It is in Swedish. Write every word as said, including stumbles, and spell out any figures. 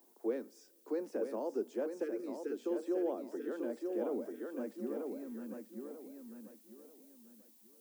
Quince. Quince has all the jet-setting essentials you'll want for your next getaway.